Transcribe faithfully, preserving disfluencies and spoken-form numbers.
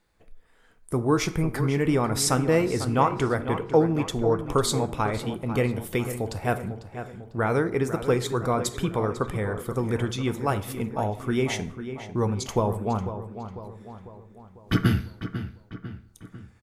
The worshiping community on a Sunday is not directed only toward personal piety and getting the faithful to heaven. Rather, it is the place where God's people are prepared for the liturgy of life in all creation. Romans twelve one.